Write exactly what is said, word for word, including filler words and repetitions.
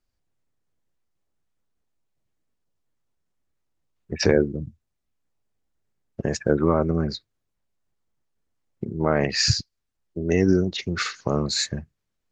Esse é, esse é zoado mesmo. Mas, medo de infância.